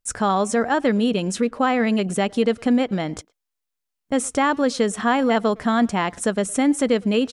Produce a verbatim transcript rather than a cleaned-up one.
calls or other meetings requiring executive commitment. Establishes high-level contacts of a sensitive nature